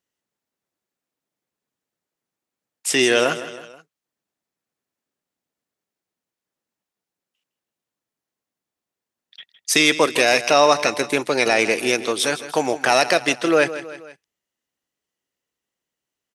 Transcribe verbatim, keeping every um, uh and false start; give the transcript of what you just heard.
Sí, ¿verdad? Sí, porque ha estado bastante tiempo en el aire y entonces como cada capítulo es